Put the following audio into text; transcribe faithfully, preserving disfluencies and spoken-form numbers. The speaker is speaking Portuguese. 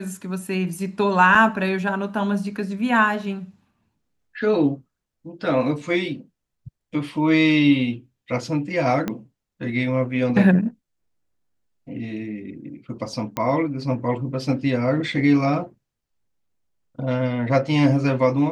coisas que você visitou lá, para eu já anotar umas dicas de viagem. Show. Então, eu fui, eu fui para Santiago, peguei um avião daqui e fui para São Paulo, de São Paulo fui para Santiago, cheguei lá, ah, já tinha reservado um